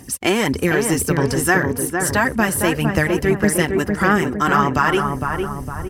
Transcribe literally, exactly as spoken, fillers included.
and irresistible, and irresistible desserts. desserts. Start by saving thirty-three percent with Prime on all body,